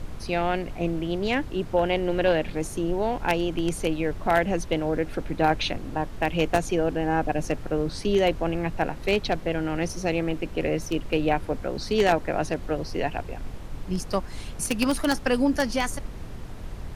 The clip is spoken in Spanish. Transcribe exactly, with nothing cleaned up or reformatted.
en línea y pone el número del recibo, ahí dice your card has been ordered for production, la tarjeta ha sido ordenada para ser producida y ponen hasta la fecha, pero no necesariamente quiere decir que ya fue producida o que va a ser producida rápidamente. Listo, seguimos con las preguntas. Ya se